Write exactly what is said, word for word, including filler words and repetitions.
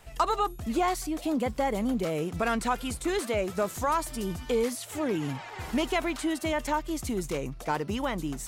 Up, up, up. Yes, you can get that any day, but on Takis Tuesday, the Frosty is free. Make every Tuesday a Takis Tuesday. Gotta be Wendy's.